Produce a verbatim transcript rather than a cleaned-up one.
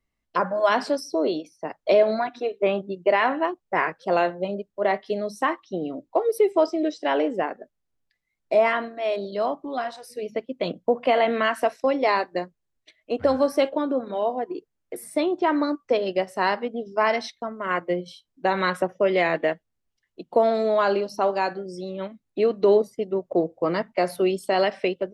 A bolacha suíça é uma que vem de Gravatá, que ela vende por aqui no saquinho, como se fosse industrializada. É a melhor bolacha suíça que tem, porque ela é massa folhada. Então você, quando morde, sente a manteiga, sabe? De várias camadas da massa folhada. E com ali o salgadozinho e o doce do coco, né? Porque a Suíça ela é feita